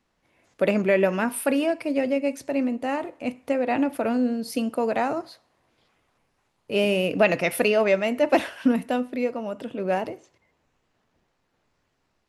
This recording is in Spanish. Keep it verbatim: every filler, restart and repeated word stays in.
Por ejemplo, lo más frío que yo llegué a experimentar este verano fueron cinco grados. Eh, bueno, que es frío obviamente, pero no es tan frío como otros lugares.